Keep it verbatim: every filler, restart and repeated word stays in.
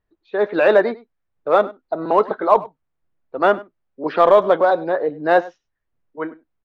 شايف العيله دي؟ تمام، اما موت لك الاب، تمام، وشرد لك بقى النا- الناس وال...